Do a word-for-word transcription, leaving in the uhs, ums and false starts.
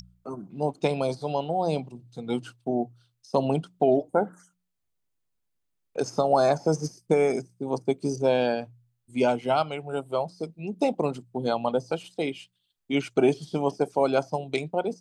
Não tem mais uma, não lembro, entendeu? Tipo, são muito poucas. São essas, e se, se você quiser viajar mesmo de avião, você não tem para onde correr, é uma dessas três. E os preços, se você for olhar, são bem parecidos.